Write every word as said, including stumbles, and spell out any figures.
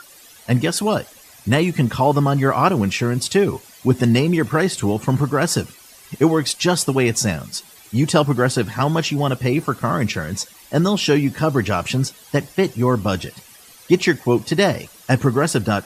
And guess what? Now you can call them on your auto insurance too with the Name Your Price tool from Progressive. It works just the way it sounds. You tell Progressive how much you want to pay for car insurance, and they'll show you coverage options that fit your budget. Get your quote today at progressive dot